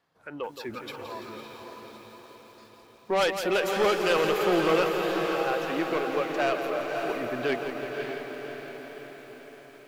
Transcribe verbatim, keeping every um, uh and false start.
and not too much of a hard work. Right, so let's work now on a full runner. Uh, so you've got it worked out what you've been doing.